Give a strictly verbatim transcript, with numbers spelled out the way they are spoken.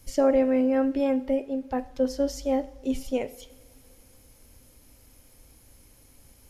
sobre medio ambiente, impacto social y ciencia.